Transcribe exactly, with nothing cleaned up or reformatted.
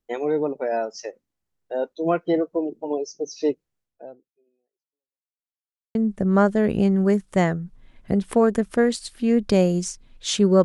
Memorable হয়ে আছে। আহ, তোমার কি এরকম কোনো specific? The mother in with them, and for the first few days she will